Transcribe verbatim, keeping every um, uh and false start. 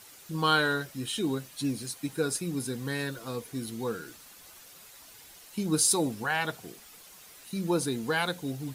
admire Yeshua, Jesus, because he was a man of his word. He was so radical. He was a radical who